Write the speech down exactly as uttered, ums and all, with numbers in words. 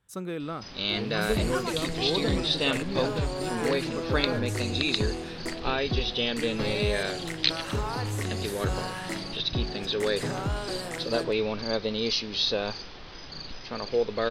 And uh, in order to keep the steering stem both from away from the frame and make things easier, I just jammed in a uh, empty water bottle just to keep things away. So that way you won't have any issues uh, trying to hold the bar.